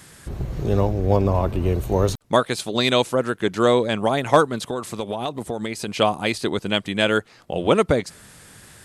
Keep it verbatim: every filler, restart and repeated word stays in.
you know, won the hockey game for us. Marcus Foligno, Frederick Gaudreau, and Ryan Hartman scored for the Wild before Mason Shaw iced it with an empty netter, while Winnipeg's